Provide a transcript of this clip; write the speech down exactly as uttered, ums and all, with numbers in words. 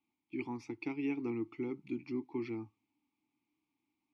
Durant sa carrière dans le club de Joe Koja.